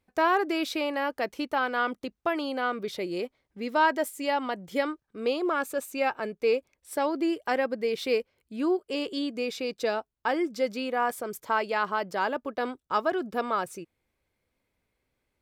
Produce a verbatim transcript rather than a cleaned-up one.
कतार्-देशेन कथितानां टिप्पणीनां विषये विवादस्य मध्यम मे मासस्य अन्ते सऊदी अरब देशे, यू.ए.ई.देशे च अल् जजीरा संस्थायाः जालपुटं अवरुद्धम् आसीत्।